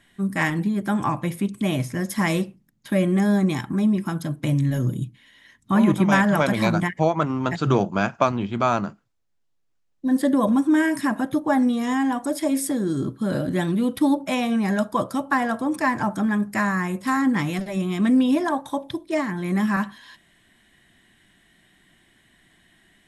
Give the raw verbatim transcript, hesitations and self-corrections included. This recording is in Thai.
การที่จะต้องออกไปฟิตเนสแล้วใช้เทรนเนอร์เนี่ยไม่มีความจำเป็นเลยเพอ๋อราะอยู่ที่ทำไมทำบ้านเราไมเป็นงั้นอ่ะก็ทำได้ เพราะว่ามันมันสะดวกไหมตอนอยู่ที่บ้านอ่ะมันสะดวกมากๆค่ะเพราะทุกวันนี้เราก็ใช้สื่อเผื่ออย่าง YouTube เองเนี่ยเรากดเข้าไปเราต้องการออกกำลังกายท่าไหนอะไรยังไงมันมีให้เราครบทุกอย่างเลยนะคะ